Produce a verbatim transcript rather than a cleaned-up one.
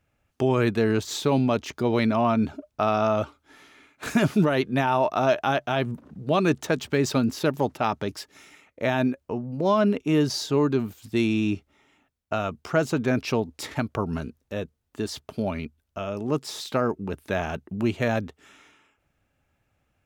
Boy, there's so much going on uh, right now. I, I, I want to touch base on several topics, and one is sort of the uh, presidential temperament at this point. Uh, let's start with that. We had